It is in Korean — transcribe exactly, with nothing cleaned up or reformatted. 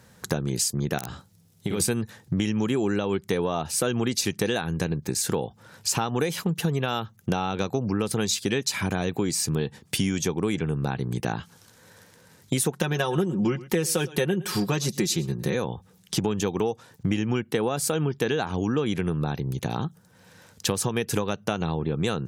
부담이 있습니다. 이것은 밀물이 올라올 때와 썰물이 질 때를 안다는 뜻으로 사물의 형편이나 나아가고 물러서는 시기를 잘 알고 있음을 비유적으로 이루는 말입니다. 이 속담에 나오는 물때 썰때는 두 가지 뜻이 있는데요. 기본적으로 밀물때와 썰물때를 아울러 이루는 말입니다. 저 섬에 들어갔다 나오려면